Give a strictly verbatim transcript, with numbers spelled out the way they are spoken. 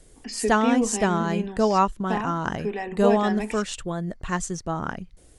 Sty, sty, go off my eye, go on the first one that passes by.